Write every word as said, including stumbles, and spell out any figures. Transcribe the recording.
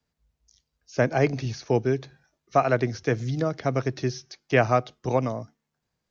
Sein eigentliches Vorbild war allerdings der Wiener Kabarettist Gerhard Bronner.